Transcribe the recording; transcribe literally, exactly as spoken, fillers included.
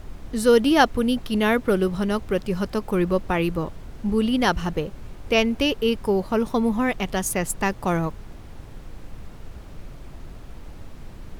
যদি আপুনি কিনাৰ প্ৰলোভনক প্ৰতিহত কৰিব পাৰিব বুলি নাভাবে, তেন্তে এই কৌশলসমূহৰ এটা চেষ্টা কৰক।